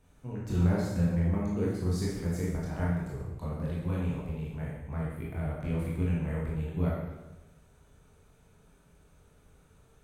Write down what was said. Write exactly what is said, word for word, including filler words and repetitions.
Mmm, jelas dan memang lu eksklusif let's say pacaran gitu, kalau dari gua nih opini my my v eee, P-O-V gua dan my opinion gua.